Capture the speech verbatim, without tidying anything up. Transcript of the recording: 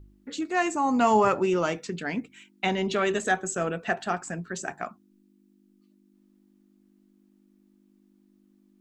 You guys all know what we like to drink, and enjoy this episode of Pep Talks and Prosecco.